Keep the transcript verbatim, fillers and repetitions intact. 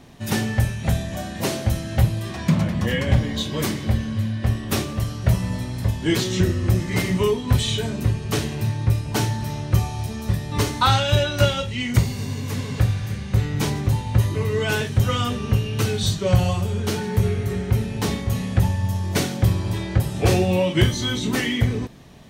I can't explain this true devotion. I love you right from the start. For this is real.